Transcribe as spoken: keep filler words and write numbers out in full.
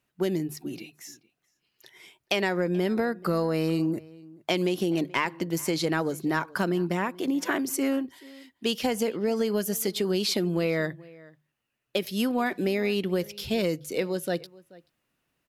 women's meetings. And I remember going and making an active decision. I was not coming back anytime soon because it really was a situation where if you weren't married with kids, it was like